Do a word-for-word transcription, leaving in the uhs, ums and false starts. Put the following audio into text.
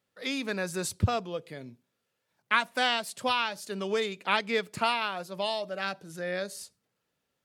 even as this publican. I fast twice in the week. I give tithes of all that I possess.